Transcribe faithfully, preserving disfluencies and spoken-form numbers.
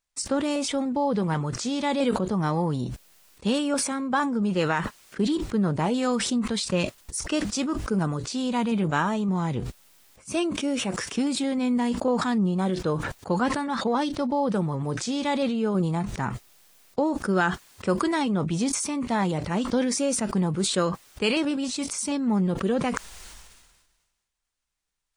ストレーションボードが用いられることが多い。低予算番組では、フリップの代用品として、スケッチブックが用いられる場合もある。せんきゅうひゃくきゅうじゅうねんだいこう半になると、小型のホワイトボードも用いられるようになった。多くは、局内の美術センターやタイトル制作の部署、テレビ美術専門のプロダク